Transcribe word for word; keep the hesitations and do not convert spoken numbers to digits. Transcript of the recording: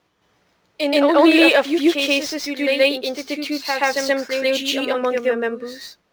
In, In only a few cases do lay institutes have some clergy among their members.